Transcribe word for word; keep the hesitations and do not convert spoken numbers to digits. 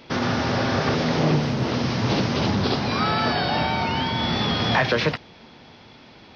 After I shut